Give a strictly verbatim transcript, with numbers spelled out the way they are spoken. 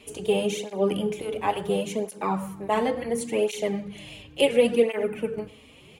investigation will include allegations of maladministration, irregular recruitment,